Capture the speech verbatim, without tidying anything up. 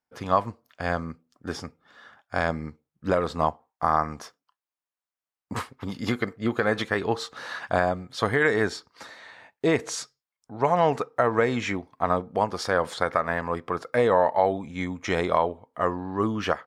thing of him, um, listen, um, let us know, and you can you can educate us. Um, so here it is. It's Ronald Araujo, and I want to say I've said that name right, but it's A R O U J O, Araujo.